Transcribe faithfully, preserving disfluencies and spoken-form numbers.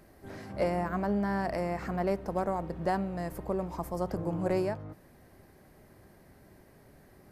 عملنا حملات تبرع بالدم في كل محافظات الجمهورية.